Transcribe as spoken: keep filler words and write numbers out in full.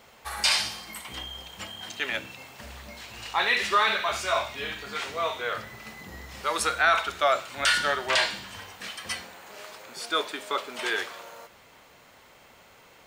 Give me it. I need to grind it myself, dude, because there's a weld there. That was an afterthought when I started welding. It's still too fucking big.